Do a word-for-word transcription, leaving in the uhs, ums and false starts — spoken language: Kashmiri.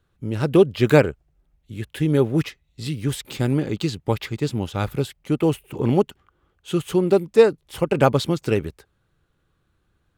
مےٚ ہا دوٚد جگر یُتھُے مےٚ وُچھ زِ یُس کھٮ۪ن مےٚ أکس بۄچھِ ہتِس مسٲفرس کیُت اوس اوٚنمت سُہ ژھُن تٔمۍ ژھۄٹہٕ ڈبس منٛز ترٛٲوتھ۔